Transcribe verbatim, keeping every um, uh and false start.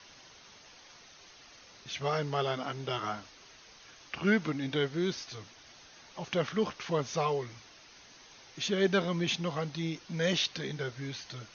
Ich war einmal ein anderer, drüben in der Wüste, auf der Flucht vor Saul. Ich erinnere mich noch an die Nächte in der Wüste.